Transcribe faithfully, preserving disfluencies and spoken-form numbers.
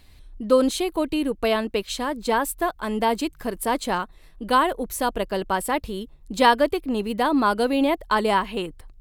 दोनशे कोटी रुपयांपेक्षा जास्त अंदाजित खर्चाच्या गाळउपसा प्रकल्पासाठी जागतिक निविदा मागविण्यात आल्या आहेत.